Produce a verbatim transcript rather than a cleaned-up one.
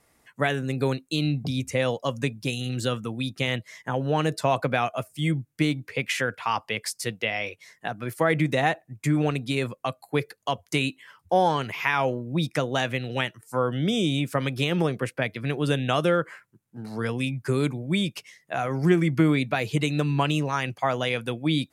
rather than going in detail of the games of the weekend. And I want to talk about a few big picture topics today. Uh, but before I do that, I do want to give a quick update on how week eleven went for me from a gambling perspective. And it was another really good week, uh, really buoyed by hitting the money line parlay of the week.